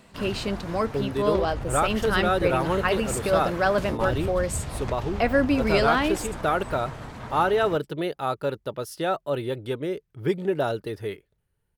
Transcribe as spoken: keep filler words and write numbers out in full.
to more people while at the same time creating a highly skilled and relevant workforce ever be realized? Tadaka Aryavart में आकर तपस्या और यज्ञ में विघ्न डालते थे।